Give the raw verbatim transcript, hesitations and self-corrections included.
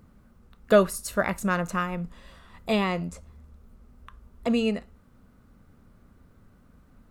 ghosts for X amount of time. And I mean,